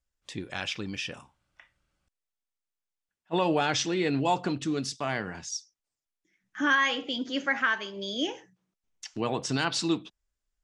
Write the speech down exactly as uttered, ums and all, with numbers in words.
to Ashley Michelle. Hello, Ashley, and welcome to Inspire Us. Hi, thank you for having me. Well, it's an absolute